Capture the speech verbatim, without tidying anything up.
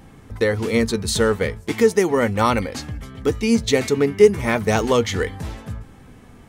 there who answered the survey because they were anonymous, but these gentlemen didn't have that luxury.